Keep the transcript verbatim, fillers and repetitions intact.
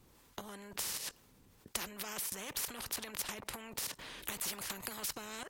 Und dann war es selbst noch zu dem Zeitpunkt, als ich im Krankenhaus war,